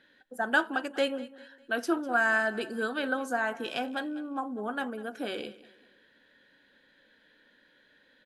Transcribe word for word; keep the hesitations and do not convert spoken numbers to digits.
Giám đốc marketing. Nói chung là định hướng về lâu dài thì em vẫn mong muốn là mình có thể